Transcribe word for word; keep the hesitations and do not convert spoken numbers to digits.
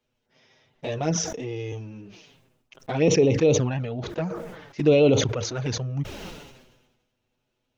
Además, eh, a veces la historia de los samuráis me gusta. Siento que algo de los sus personajes son muy